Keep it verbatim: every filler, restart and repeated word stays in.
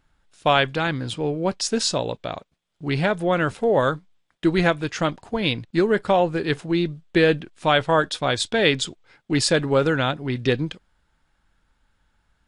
Five diamonds. Well, what's this all about? We have one or four. Do we have the trump queen? You'll recall that if we bid five hearts, five spades, we said whether or not we didn't